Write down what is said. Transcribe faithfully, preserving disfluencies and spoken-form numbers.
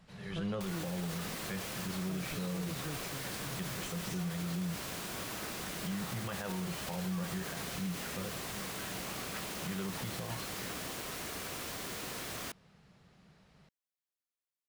There's another follower, okay? This is another show. Get Perspective magazine. You, you might have a little problem right here after you cut your little piece off.